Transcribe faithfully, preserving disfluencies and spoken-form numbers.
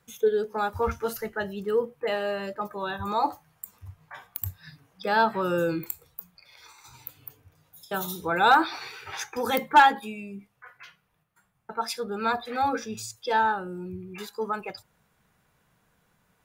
juste de quand à quand je posterai pas de vidéo euh, temporairement. Car, euh, car voilà, je pourrais pas du à partir de maintenant jusqu'à euh, jusqu'au vingt-quatre.